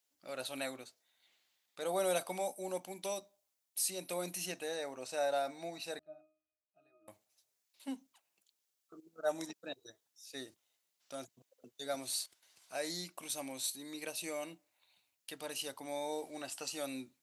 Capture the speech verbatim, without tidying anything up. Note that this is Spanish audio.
ahora son euros. Pero bueno, era como uno punto ciento veintisiete de euros, o sea, era muy cerca al euro. Era muy diferente, sí. Entonces, llegamos ahí, cruzamos de inmigración, que parecía como una estación